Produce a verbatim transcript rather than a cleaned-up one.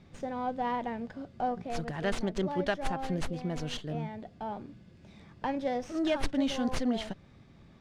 and all that. I'm okay. Sogar das mit dem Blutabzapfen ist nicht mehr so schlimm. And, um, I'm just Jetzt bin ich schon ziemlich ver